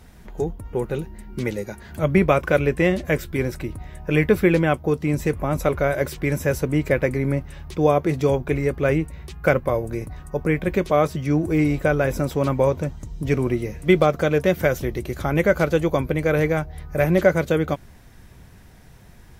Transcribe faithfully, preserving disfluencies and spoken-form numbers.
आपको टोटल मिलेगा। अभी बात कर लेते हैं एक्सपीरियंस की। रिलेटिव फील्ड में आपको तीन से पाँच साल का एक्सपीरियंस है सभी कैटेगरी में, तो आप इस जॉब के लिए अप्लाई कर पाओगे। ऑपरेटर के पास यूएई का लाइसेंस होना बहुत जरूरी है। अभी बात कर लेते हैं फैसिलिटी की। खाने का खर्चा जो कंपनी का रहेगा, रहने का खर्चा भी